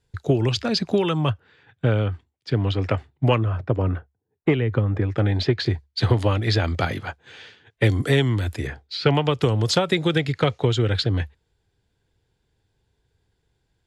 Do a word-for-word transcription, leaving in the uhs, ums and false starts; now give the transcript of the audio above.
kuulostaisi kuulemma ö, semmoiselta vanhahtavan elegantilta, niin siksi se on vaan isänpäivä. En, en mä tiedä. Sama tuo, mutta saatiin kuitenkin kakkua syödäksemme.